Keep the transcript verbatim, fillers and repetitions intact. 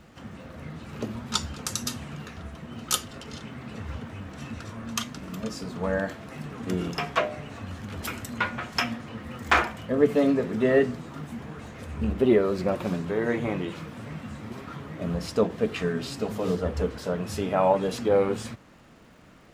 This is where the everything that we did in the video is going to come in very handy. And the still pictures, still photos I took, so I can see how all this goes.